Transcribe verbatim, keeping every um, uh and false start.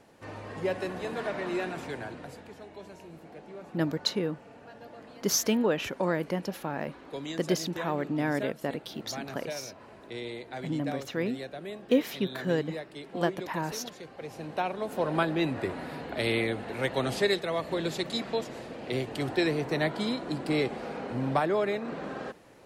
Number two, distinguish or identify the disempowered narrative that it keeps in place. And number three, if you could, let the past reconocer el trabajo de los equipos, que ustedes estén aquí y que valoren